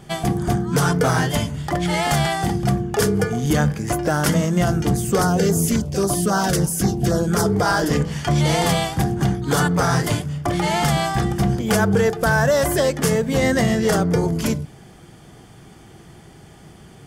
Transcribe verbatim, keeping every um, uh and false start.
más vale. Ya que está meneando suavecito, suavecito el más vale, más vale. Ya prepárese que viene de a poquito.